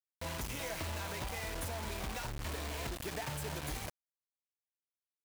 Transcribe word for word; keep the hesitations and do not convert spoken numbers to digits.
Yeah, now they can't tell me nothing. Give that to the